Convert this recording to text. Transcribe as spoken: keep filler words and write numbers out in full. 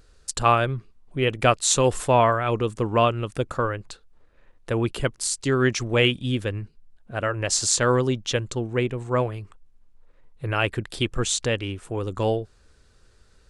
This time, we had got so far out of the run of the current that we kept steerage way even at our necessarily gentle rate of rowing, and I could keep her steady for the goal.